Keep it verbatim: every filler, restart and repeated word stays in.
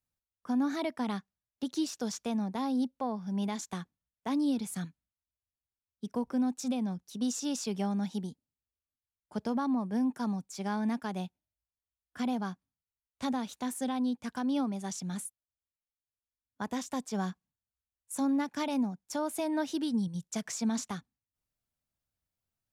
この春から力士としての第一歩を踏み出したダニエルさん。異国の地での厳しい修行の日々、言葉も文化も違う中で、彼はただひたすらに高みを目指します。私たちは、そんな彼の挑戦の日々に密着しました。